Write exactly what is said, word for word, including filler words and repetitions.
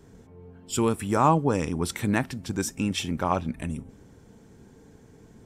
So if Yahweh was connected to this ancient god in any way,